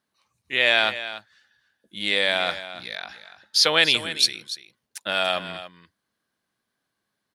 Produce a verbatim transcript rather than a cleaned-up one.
Yeah. Yeah. Yeah. Yeah. So anywhoosie, um, um